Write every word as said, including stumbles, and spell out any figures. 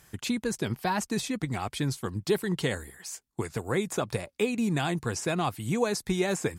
The cheapest and fastest shipping options from different carriers. With rates up to eighty-nine percent off U S P S and